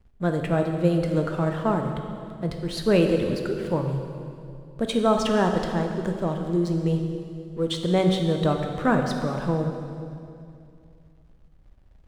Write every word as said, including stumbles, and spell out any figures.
Mother tried in vain to look hard-hearted, and to persuade that it was good for me, but she lost her appetite with the thought of losing me, which the mention of Doctor Price brought home.